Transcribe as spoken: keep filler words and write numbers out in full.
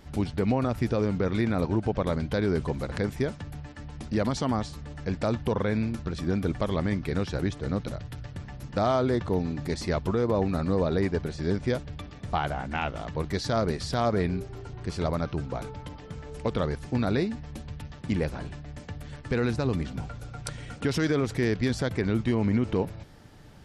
Puigdemont ha citado en Berlín al grupo parlamentario de Convergencia y a más a más, el tal Torrent, presidente del Parlamento, que no se ha visto en otra. Dale con que se aprueba una nueva ley de presidencia, para nada, porque sabe, saben que se la van a tumbar. Otra vez, una ley ilegal. Pero les da lo mismo. Yo soy de los que piensa que en el último minuto